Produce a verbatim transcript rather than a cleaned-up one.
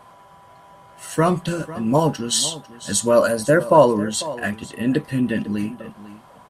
Framta and Maldras, as well as their followers, acted independently.